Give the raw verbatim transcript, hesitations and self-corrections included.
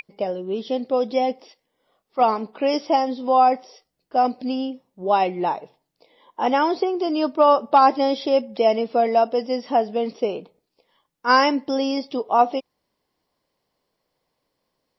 television projects from Chris Hemsworth's company Wildlife. Announcing the new pro- partnership, Jennifer Lopez's husband said, "I'm pleased to officially